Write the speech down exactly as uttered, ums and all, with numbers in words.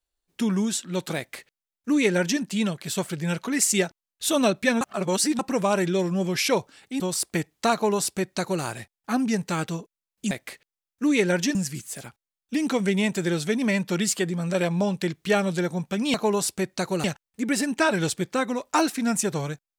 Toulouse-Lautrec. Lui e l'argentino, che soffre di narcolessia, sono al piano Arbosino a provare il loro nuovo show, in spettacolo spettacolare, ambientato in Lautrec. Lui e l'argentino in Svizzera. L'inconveniente dello svenimento rischia di mandare a monte il piano della compagnia con lo spettacolare di presentare lo spettacolo al finanziatore,